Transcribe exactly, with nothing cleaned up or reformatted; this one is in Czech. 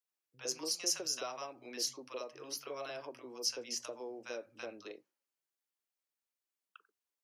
Bezmocně se vzdávám úmyslu podat ilustrovaného průvodce výstavou ve Wembley.